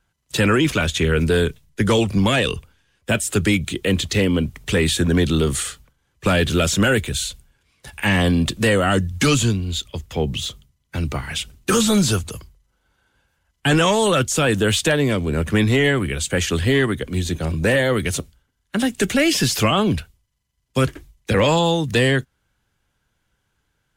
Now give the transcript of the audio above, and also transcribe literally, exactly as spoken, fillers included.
Tenerife last year, and the, the Golden Mile. That's the big entertainment place in the middle of Playa de las Americas. And there are dozens of pubs and bars. Dozens of them. And all outside, they're standing up. We know, come in here, we got a special here, we got music on there, we got some... And, like, the place is thronged. But they're all there